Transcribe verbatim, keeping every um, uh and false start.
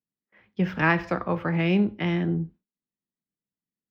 Je wrijft er overheen en